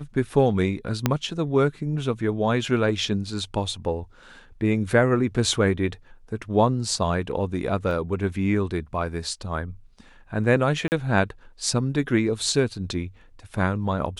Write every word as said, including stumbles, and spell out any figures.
before me as much of the workings of your wise relations as possible, being verily persuaded that one side or the other would have yielded by this time, and then I should have had some degree of certainty to found my observation